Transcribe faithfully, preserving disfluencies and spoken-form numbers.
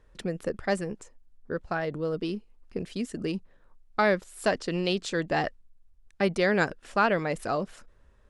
Documents at present, replied Willoughby, confusedly, are of such a nature that I dare not flatter myself